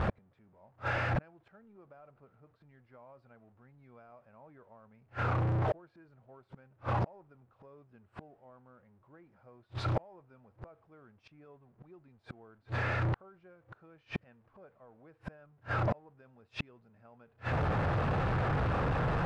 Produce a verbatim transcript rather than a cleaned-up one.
fucking two ball. And I will turn you about and put hooks in your jaws, and I will bring you out and all your army, horses and horsemen, all of them clothed in full armor and great hosts, all of them with buckler and shield, wielding swords. Persia, Cush, and Put are with them, all of them with shields and helmet.